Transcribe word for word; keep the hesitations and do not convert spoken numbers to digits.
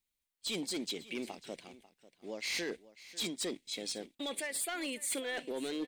靳正简兵法课堂，我是靳正先生。那么在上一次呢，我们